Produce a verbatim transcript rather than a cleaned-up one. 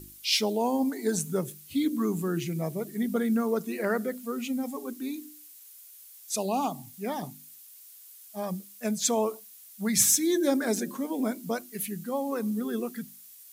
Shalom is the Hebrew version of it. Anybody know what the Arabic version of it would be? Salam, yeah. Um, and so we see them as equivalent, but if you go and really look at